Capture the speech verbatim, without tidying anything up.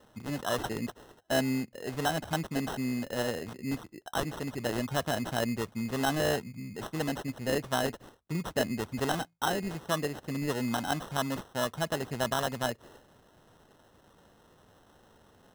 die nicht alt sind, ähm, solange Transmenschen äh, nicht eigenständig über ihren Körper entscheiden dürfen, solange viele Menschen nicht weltweit Blut spenden dürfen, solange all diese Formen der Diskriminierung, man Angst haben muss vor körperlicher, verbaler Gewalt,